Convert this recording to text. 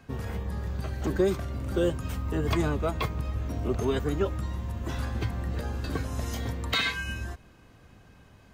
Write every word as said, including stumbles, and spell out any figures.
Ok, entonces, ustedes se fijan acá lo que voy a hacer yo.